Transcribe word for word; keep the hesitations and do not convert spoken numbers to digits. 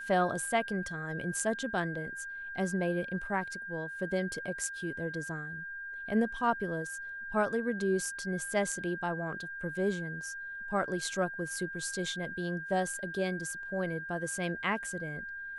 fell a second time in such abundance as made it impracticable for them to execute their design. And the populace, partly reduced to necessity by want of provisions, partly struck with superstition at being thus again disappointed by the same accident,